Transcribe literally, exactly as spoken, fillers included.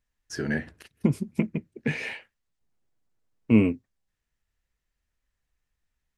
ですよね。うん。